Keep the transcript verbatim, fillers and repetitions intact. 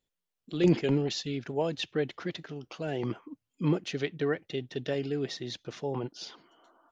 "Lincoln" received widespread critical acclaim, much of it directed to Day-Lewis's performance.